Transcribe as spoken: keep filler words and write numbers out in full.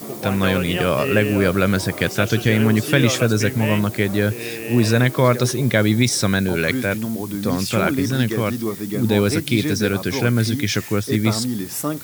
nagyon így a legújabb lemezeket. Tehát, hogyha én mondjuk fel is fedezek magamnak egy új zenekart, az inkább így visszamenőleg. Tehát találok egy zenekart, de jó, ez a kétezer-ötös lemezük, és akkor azt így vissz,